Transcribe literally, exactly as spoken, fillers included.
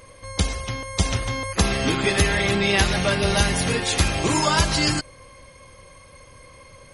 New canary in the alley by the light switch. Who watches?